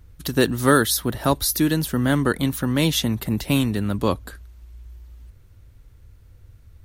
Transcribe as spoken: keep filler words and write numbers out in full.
that verse would help students remember information contained in the book.